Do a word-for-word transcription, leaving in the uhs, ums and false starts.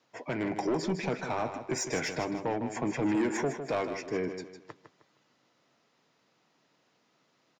Auf einem großen Plakat ist der Stammbaum von Familie Vogt dargestellt.